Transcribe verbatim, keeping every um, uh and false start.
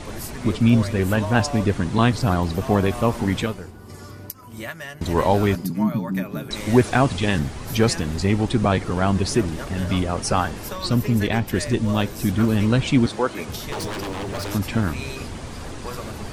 which means they led vastly different lifestyles before they fell for each other. Yeah, man. We're always uh, tomorrow I work at eleven A M Without Jen, Justin is able to bike around the city and be outside, something the actress didn't like to do unless she was working. On term.